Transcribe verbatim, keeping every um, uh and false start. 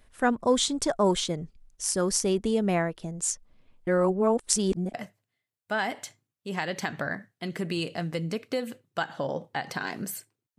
From ocean to ocean, so say the Americans. They're a world seed. But he had a temper and could be a vindictive butthole at times.